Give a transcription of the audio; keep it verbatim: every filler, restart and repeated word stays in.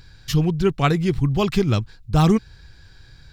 সমুদ্রের পাড়ে গিয়ে ফুটবল খেললাম, দারুণ!